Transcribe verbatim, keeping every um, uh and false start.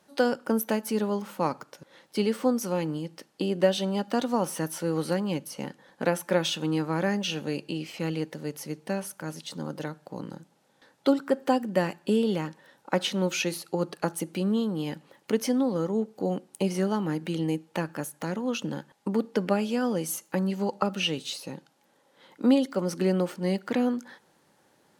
просто констатировал факт. Телефон звонит и даже не оторвался от своего занятия – раскрашивания в оранжевые и фиолетовые цвета сказочного дракона. Только тогда Эля, очнувшись от оцепенения, протянула руку и взяла мобильный так осторожно, будто боялась о него обжечься. Мельком взглянув на экран,